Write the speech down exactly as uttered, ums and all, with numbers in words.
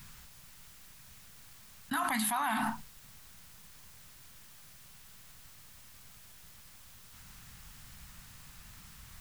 Não, pode falar.